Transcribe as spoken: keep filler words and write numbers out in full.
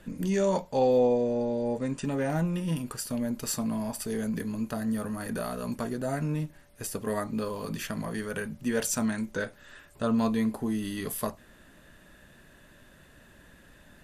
Io ho ventinove anni, in questo momento sono, sto vivendo in montagna ormai da, da un paio d'anni e sto provando, diciamo, a vivere diversamente dal modo in cui ho fatto